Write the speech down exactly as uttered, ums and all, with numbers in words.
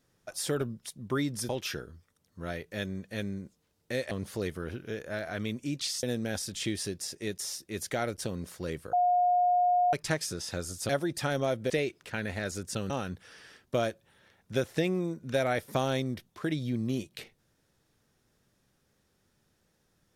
sort of breeds culture, right? And and own flavor. I mean, each in Massachusetts, it's it's got its own flavor. Like Texas has its own. Every time I've been, state kind of has its own on. But the thing that I find pretty unique